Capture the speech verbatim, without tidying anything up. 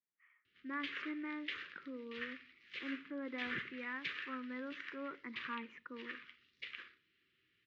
Maximus School in Philadelphia for middle school and high school.